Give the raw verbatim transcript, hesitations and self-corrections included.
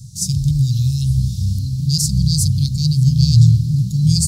se aprimorar. Essa mudança pra cá, na verdade, no começo